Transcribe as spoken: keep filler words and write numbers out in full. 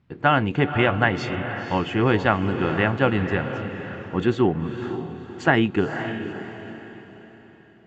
当然你可以培养耐心哦，学会像那个雷洋教练这样子，我、哦、就是我们在一个